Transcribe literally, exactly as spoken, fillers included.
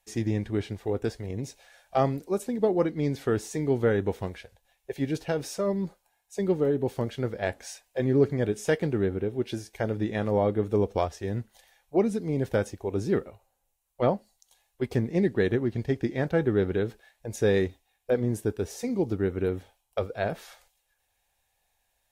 see the intuition for what this means. Um, let's think about what it means for a single variable function. If you just have some single variable function of x, and you're looking at its second derivative, which is kind of the analog of the Laplacian, what does it mean if that's equal to zero? Well, we can integrate it. We can take the antiderivative and say that means that the single derivative of f